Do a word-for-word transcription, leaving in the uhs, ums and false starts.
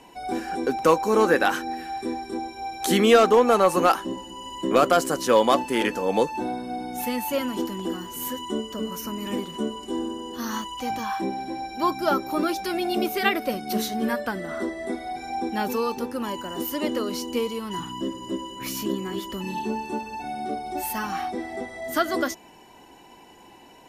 ところでだ。君はどんな謎が私たちを待っていると思う？先生の瞳がスッと細められる。ああ、出た。僕はこの瞳に魅せられて助手になったんだ。謎を解く前から全てを知っているような不思議な瞳。さあ、さぞかし